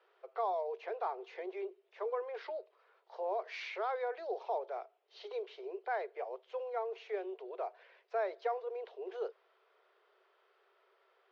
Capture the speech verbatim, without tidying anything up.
告全党全军全国人民书和十二月六号的习近平代表中央宣读的在江泽民同志